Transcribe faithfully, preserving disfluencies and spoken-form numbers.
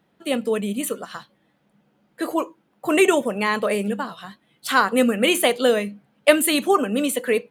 เตรียมตัวดีที่สุดเหรอคะคือคุณคุณได้ดูผลงานตัวเองหรือเปล่าคะฉากเนี่ยเหมือนไม่ได้เซตเลย เอ็ม ซี พูดเหมือนไม่มีสคริปต์